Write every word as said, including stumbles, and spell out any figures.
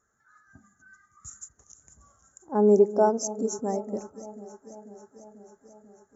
американский снайпер